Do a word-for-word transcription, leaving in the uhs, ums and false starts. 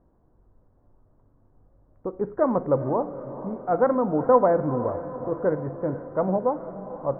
तो इसका मतलब हुआ कि अगर मैं मोटा वायर लूँगा तो उसका रेजिस्टेंस कम होगा और